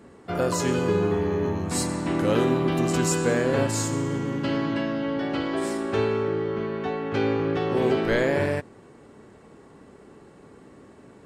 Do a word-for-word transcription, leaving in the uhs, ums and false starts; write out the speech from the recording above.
das de luz, cantos dispersos, o pé